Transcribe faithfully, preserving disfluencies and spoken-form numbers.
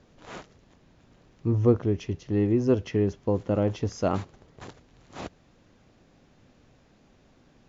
выключи телевизор через полтора часа